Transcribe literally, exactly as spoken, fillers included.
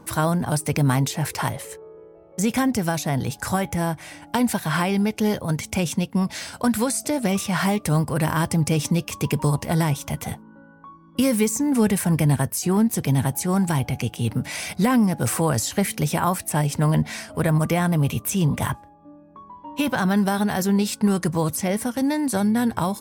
Frauen aus der Gemeinschaft half. Sie kannte wahrscheinlich Kräuter, einfache Heilmittel und Techniken und wusste, welche Haltung oder Atemtechnik die Geburt erleichterte. Ihr Wissen wurde von Generation zu Generation weitergegeben, lange bevor es schriftliche Aufzeichnungen oder moderne Medizin gab. Hebammen waren also nicht nur Geburtshelferinnen, sondern auch